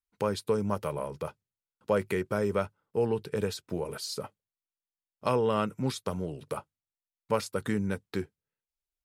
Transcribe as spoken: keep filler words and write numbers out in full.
paistoi matalalta, vaikkei päivä ollut edes puolessa. Allaan musta multa, vasta kynnetty,